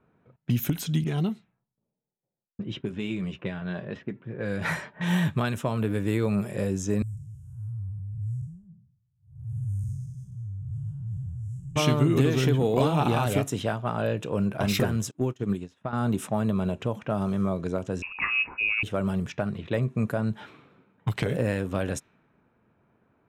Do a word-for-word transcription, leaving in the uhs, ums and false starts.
Wie füllst du die gerne? Ich bewege mich gerne. Es gibt äh, meine Form der Bewegung äh, sind Cheveux de Chevaux, ah, ja, vierzig ja. Jahre alt und ein Ach, ganz urtümliches Fahren. Die Freunde meiner Tochter haben immer gesagt, dass ich, weil man im Stand nicht lenken kann, okay. äh, weil das